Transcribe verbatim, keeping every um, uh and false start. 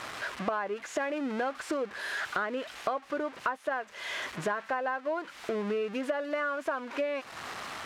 बारीकसाणी नकसूद आनी अप्रूप आसाच, जाका लागून उमेदी जाल्लें हांव सामकें.